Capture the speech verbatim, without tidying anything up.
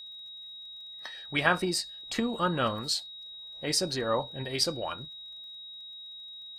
We have these two unknowns, a sub zero and a sub one.